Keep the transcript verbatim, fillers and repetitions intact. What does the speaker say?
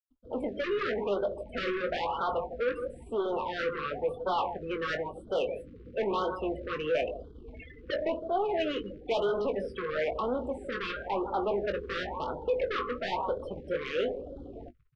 It's very important to tell you about how the first seeing eye dog was brought to the United States in nineteen twenty-eight. But before we get into the story, I need to set up a, a little bit of background. Think about the fact that today,